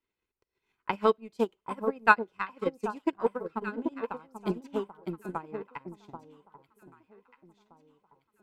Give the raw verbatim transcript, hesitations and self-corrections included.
I hope you take every thought captive so you can overcome limiting thoughts and take inspired action.